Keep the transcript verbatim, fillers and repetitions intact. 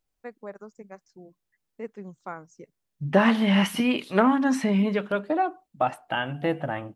recuerdos tengas tú de tu infancia? Dale, así, no, no sé, yo creo que era bastante tranquilo.